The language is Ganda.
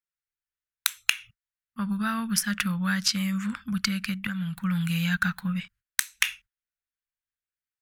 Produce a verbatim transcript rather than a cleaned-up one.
Obubaawo busatu obwa kyenvu buteekeddwa mu nkulungo eya Kakobe.